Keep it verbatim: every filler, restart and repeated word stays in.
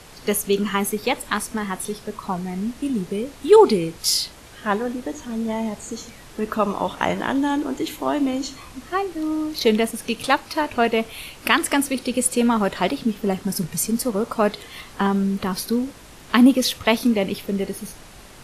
Deswegen heiße ich jetzt erstmal herzlich willkommen die liebe Judith. Hallo liebe Tanja, herzlich willkommen auch allen anderen und ich freue mich. Hallo, schön, dass es geklappt hat. Heute ganz, ganz wichtiges Thema. Heute halte ich mich vielleicht mal so ein bisschen zurück. Heute ähm, darfst du einiges sprechen, denn ich finde, das ist